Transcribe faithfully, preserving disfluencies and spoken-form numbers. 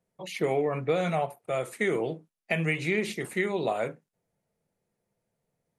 offshore and burn off uh, fuel and reduce your fuel load,